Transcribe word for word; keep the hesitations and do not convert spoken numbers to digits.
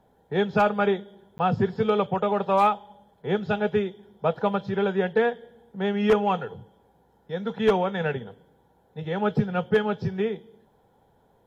ఏం సార్ మరి మా సిరిసిల్లలో పొట్టగొడతావా, ఏం సంగతి బతుకమ్మ చీరలది అంటే మేము ఇయ్యము అన్నాడు. ఎందుకు ఇయ్యవు అని నేను అడిగినా. నీకేమొచ్చింది, నొప్పేమొచ్చింది,